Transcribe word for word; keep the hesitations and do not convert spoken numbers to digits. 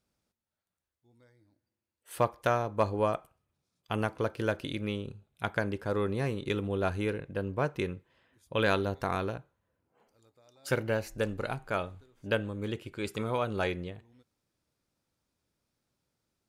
Fakta bahwa anak laki-laki ini akan dikaruniai ilmu lahir dan batin oleh Allah Ta'ala, cerdas dan berakal, dan memiliki keistimewaan lainnya,